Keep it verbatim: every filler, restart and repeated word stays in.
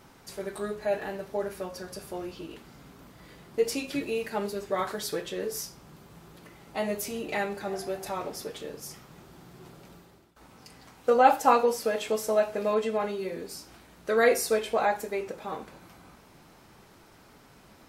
for the group head and the portafilter to fully heat. The T Q E comes with rocker switches, and the T M comes with toggle switches. The left toggle switch will select the mode you want to use. The right switch will activate the pump.